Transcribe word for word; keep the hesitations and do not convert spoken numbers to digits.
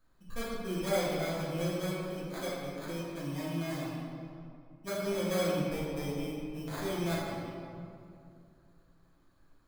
Perfectly well that I have no right to accept the truth from one man. Let me alone, big baby, and say nothing.